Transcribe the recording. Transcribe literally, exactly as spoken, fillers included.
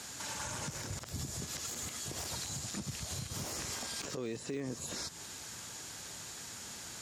So you see, it's